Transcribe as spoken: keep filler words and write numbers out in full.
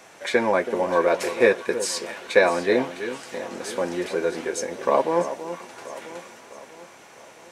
like the one we're about to hit that's challenging, and this one usually doesn't give us any problem.